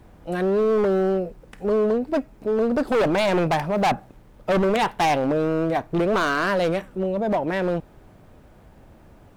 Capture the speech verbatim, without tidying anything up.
งั้นมึงมึงมึงไปมึงก็ไปคุยกับแม่มึงไปว่าแบบเออมึงไม่อยากแต่งมึงอยากเลี้ยงหมาอะไรเงี้ยมึงก็ไปบอกแม่มึง